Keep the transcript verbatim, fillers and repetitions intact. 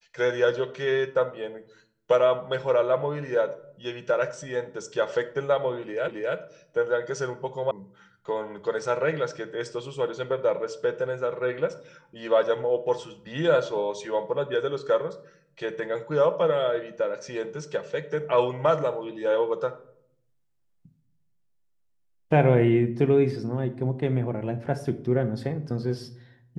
Creería yo que también para mejorar la movilidad y evitar accidentes que afecten la movilidad, tendrán que ser un poco más con, con esas reglas, que estos usuarios en verdad respeten esas reglas y vayan o por sus vías o si van por las vías de los carros, que tengan cuidado para evitar accidentes que afecten aún más la movilidad de Bogotá. Claro, ahí tú lo dices, ¿no? Hay como que mejorar la infraestructura, no sé. Entonces,